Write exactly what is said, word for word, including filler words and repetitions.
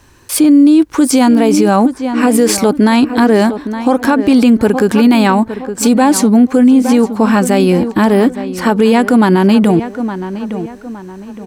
चीननि फुजियान रायजोआव हाजो स्लोदनाय आरो हरखाब बिल्डिंफोर गोग्लैनायाव जिबा सुबुंफोरनि जिउ खहा जायो आरो साब्रैया गोमानानै दं।